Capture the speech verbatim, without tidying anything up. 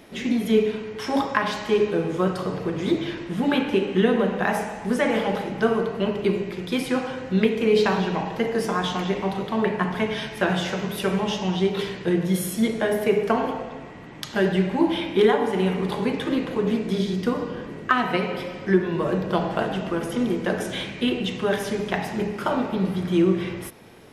Utilisez pour acheter euh, votre produit, vous mettez le mot de passe, vous allez rentrer dans votre compte et vous cliquez sur mes téléchargements. Peut-être que ça aura changé entre temps, mais après ça va sûrement changer euh, d'ici euh, septembre euh, du coup. Et là vous allez retrouver tous les produits digitaux avec le mode d'emploi du PowerSlim Detox et du PowerSlim Caps. Mais comme une vidéo